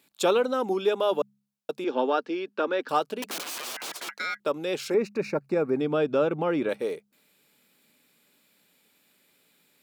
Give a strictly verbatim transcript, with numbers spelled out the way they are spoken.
ચલણના મૂલ્યમાં વધતી હોવાથી તમે ખાતરી તમને શ્રેષ્ઠ શક્ય વિનિમય દર મળી રહે.